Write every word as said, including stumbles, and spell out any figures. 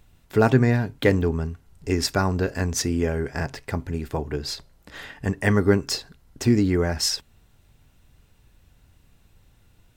Vladimir Gendelman is founder and C E O at Company Folders, an immigrant to the U S